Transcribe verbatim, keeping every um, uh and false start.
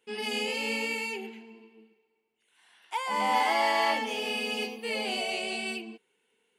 anything